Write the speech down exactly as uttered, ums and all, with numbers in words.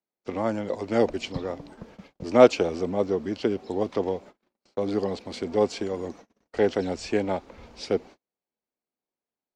stanovanja od neobičnog značaja za mlade obitelji, pogotovo s obzirom da smo svjedoci ovog kretanja cijena sve